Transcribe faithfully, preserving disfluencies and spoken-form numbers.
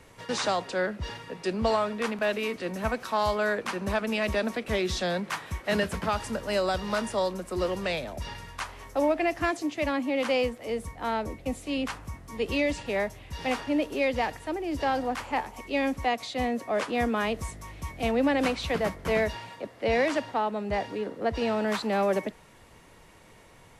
The shelter, it didn't belong to anybody, it didn't have a collar, it didn't have any identification, and it's approximately eleven months old, and it's a little male. What we're going to concentrate on here today is, is um, you can see the ears here. We're going to clean the ears out. Some of these dogs will have ear infections or ear mites, and we want to make sure that there, if there is a problem, that we let the owners know, or the